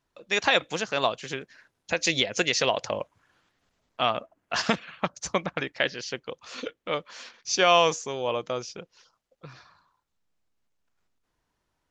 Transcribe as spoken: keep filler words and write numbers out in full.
那个他也不是很老，就是他只演自己是老头啊，从那里开始是狗，呃，笑死我了当时。